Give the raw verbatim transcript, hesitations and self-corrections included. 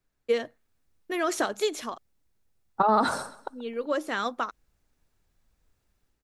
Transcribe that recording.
那种小技巧。啊，你如果想要把